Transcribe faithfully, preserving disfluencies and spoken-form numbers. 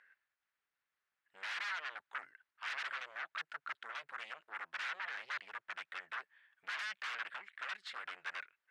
நரவணனுக்குள் அவர்களின் நோக்கத்துக்கு துணை புரியும் ஒரு பிராமண ஐயர் இருப்பதைக் கண்டு வெளியீட்டாளர்கள் கிளர்ச்சி அடைந்தனர்.